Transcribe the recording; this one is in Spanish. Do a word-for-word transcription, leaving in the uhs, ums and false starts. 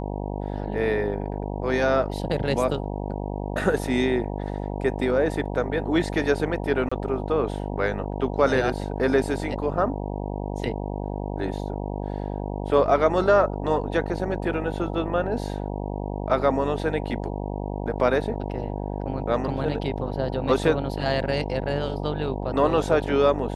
Eh, voy a, Hay voy resto. a- sí, ¿qué te iba a decir también? Uy, es que ya se metieron otros dos. Bueno, ¿tú cuál eres? Hágale. ¿El s Eh, cinco Ham? sí, Listo. So, hagámosla, no, ya que se metieron esos dos manes, hagámonos en equipo. ¿Le parece? ok. Como, como Hagámonos en en, equipo, o sea, yo o sea, meto, no sé, a R, r dos w no cuatro nos cuatro ayudamos.